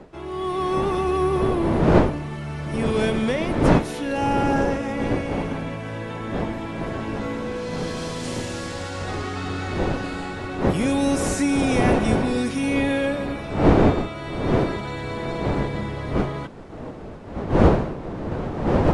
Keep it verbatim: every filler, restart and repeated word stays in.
You were made to fly. You will see and you will hear.